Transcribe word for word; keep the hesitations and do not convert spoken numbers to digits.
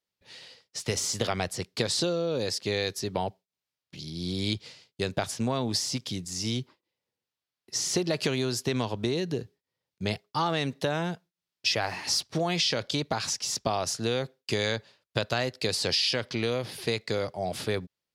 c'était si dramatique que ça? Est-ce que, tu sais, bon... Puis, il y a une partie de moi aussi qui dit, c'est de la curiosité morbide, mais en même temps, je suis à ce point choqué par ce qui se passe là que peut-être que ce choc-là fait qu'on fait